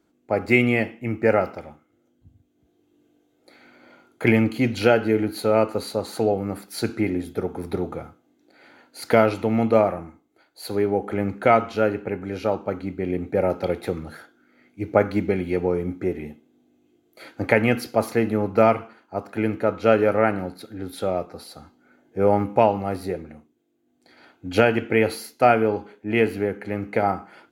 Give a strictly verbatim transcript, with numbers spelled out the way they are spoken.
Падение императора. Клинки Джади Люциатоса словно вцепились друг в друга. С каждым ударом своего клинка Джади приближал погибель императора темных и погибель его империи. Наконец, последний удар от клинка Джади ранил Люциатоса, и он пал на землю. Джади приставил лезвие клинка